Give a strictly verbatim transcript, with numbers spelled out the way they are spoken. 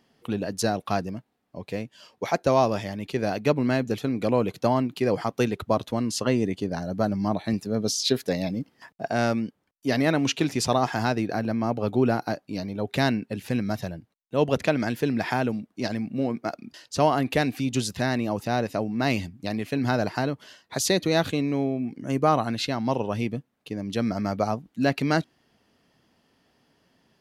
للاجزاء القادمه. اوكي وحتى واضح يعني كذا قبل ما يبدا الفيلم قالوا لك دون كذا وحاطين لك بارت واحد صغير كذا على بالهم ما راح ينتبه بس شفته يعني. يعني انا مشكلتي صراحه هذه لما ابغى اقولها يعني لو كان الفيلم مثلا لو ابغى اتكلم عن الفيلم لحاله يعني مو سواء كان في جزء ثاني او ثالث او ما يهم يعني الفيلم هذا لحاله حسيته يا اخي انه عباره عن اشياء مره رهيبه كذا مجمعه مع بعض لكن ما